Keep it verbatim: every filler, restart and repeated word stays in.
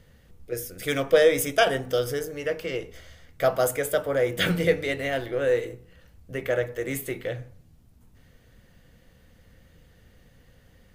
pues, que uno puede visitar. Entonces, mira que capaz que hasta por ahí también viene algo de, de característica.